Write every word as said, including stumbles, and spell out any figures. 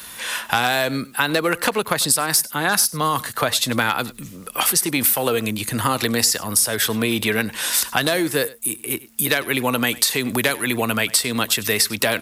Um, and there were a couple of questions. I asked, I asked Mark a question about, I've obviously been following, and you can hardly miss it on social media. And I know that it, it, you don't really want to make too, we don't really want to make too much of this. We don't